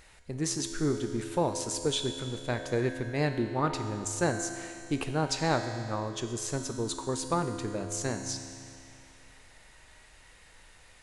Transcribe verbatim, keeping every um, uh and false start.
And this is proved to be false, especially from the fact that if a man be wanting in a sense, he cannot have any knowledge of the sensibles corresponding to that sense.